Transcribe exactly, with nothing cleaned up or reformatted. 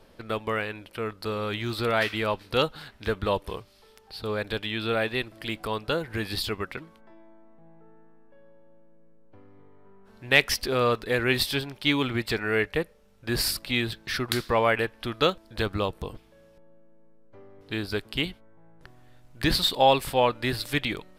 number and enter the user I D of the developer. So enter the user I D and click on the register button. Next, uh, a registration key will be generated. This key should be provided to the developer. This is the key. This is all for this video.